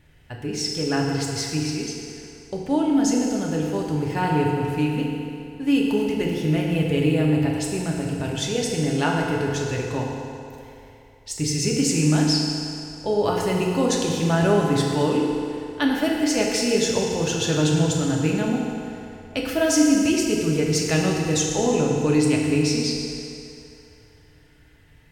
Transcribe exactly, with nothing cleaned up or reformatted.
και λάτρης της φύσης, ο Πολ μαζί με τον αδελφό του Μιχάλη Ευμορφίδη διοικούν την πετυχημένη εταιρεία με καταστήματα και παρουσία στην Ελλάδα και το εξωτερικό. Στη συζήτησή μας, ο αυθεντικός και χυμαρώδης Πολ αναφέρεται σε αξίες όπως ο σεβασμός στον αδύναμο, εκφράζει την πίστη του για τις ικανότητες όλων χωρίς διακρίσεις,